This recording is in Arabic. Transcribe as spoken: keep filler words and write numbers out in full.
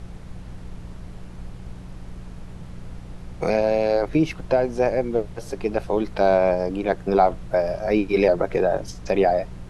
آه، مفيش، كنت قاعد زهقان بس كده، فقلت اجيلك نلعب آه، اي لعبة كده سريعة يعني.